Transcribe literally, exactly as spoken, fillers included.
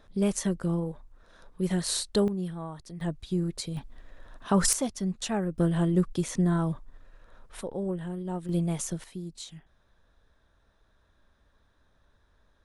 Let her go, with her stony heart and her beauty. How set and terrible her look is now, for all her loveliness of feature.